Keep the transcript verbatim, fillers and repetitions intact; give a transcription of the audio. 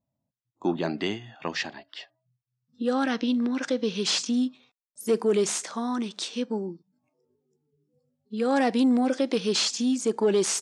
گوینده روشنک. یا رب این مرغ بهشتی ز گلستان که بود؟ یا رب این مرغ بهشتی ز گلستان